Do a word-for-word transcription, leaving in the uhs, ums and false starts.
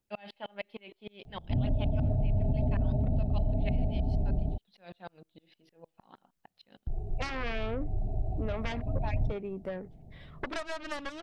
Eu acho que ela vai querer que... Não, ela quer que eu tente aplicar um protocolo que já existe, só que, tipo, se eu achar muito difícil, eu vou falar, Tatiana. Uhum. Não vai rolar, querida. O problema não é nem